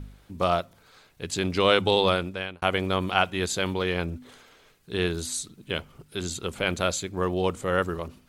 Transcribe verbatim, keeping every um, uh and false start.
but it's enjoyable, and then having them at the assembly and is yeah is a fantastic reward for everyone.